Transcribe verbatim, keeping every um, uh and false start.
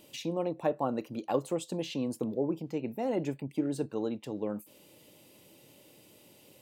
machine learning pipeline that can be outsourced to machines, the more we can take advantage of computers' ability to learn